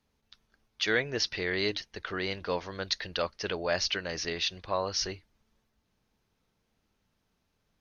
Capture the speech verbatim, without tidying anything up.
During this period, the Korean government conducted a westernization policy.